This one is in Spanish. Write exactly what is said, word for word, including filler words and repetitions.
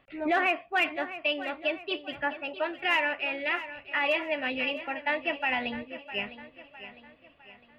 Los esfuerzos tecnocientíficos se encontraron en las áreas de mayor importancia para la industria.